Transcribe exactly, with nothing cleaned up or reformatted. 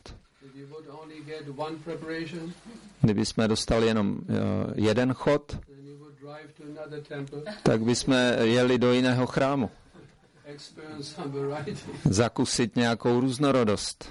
Kdybychom dostali jenom jeden chod, tak bychom jeli do jiného chrámu. Zakusit nějakou různorodost.